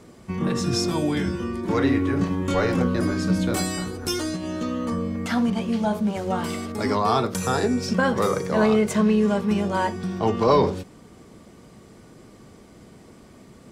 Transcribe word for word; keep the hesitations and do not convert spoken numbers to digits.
This is so weird. What are you doing? Why are you looking at my sister like that? Tell me that you love me a lot. Like a lot of times? Both. Or like a I want lot? you to tell me you love me a lot. Oh, both.